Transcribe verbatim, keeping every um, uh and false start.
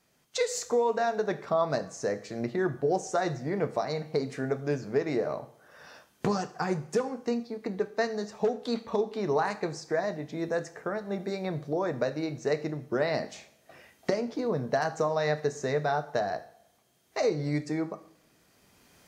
Just scroll down to the comments section to hear both sides unify in hatred of this video. But I don't think you can defend this hokey pokey lack of strategy that's currently being employed by the executive branch. Thank you, and that's all I have to say about that. Hey YouTube,